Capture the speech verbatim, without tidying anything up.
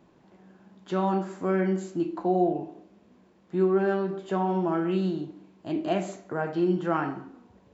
John Fearns Nicoll Beurel Jean Marie and S Rajendran